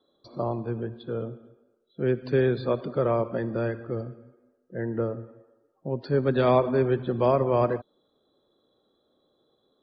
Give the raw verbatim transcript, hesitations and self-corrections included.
ਸਥਾਨ ਦੇ ਵਿੱਚ। ਸੋ ਇੱਥੇ ਸਤਘਰਾ ਪੈਂਦਾ ਇੱਕ ਪਿੰਡ, ਉੱਥੇ ਬਾਜ਼ਾਰ ਦੇ ਵਿੱਚ ਬਾਰ-ਬਾਰ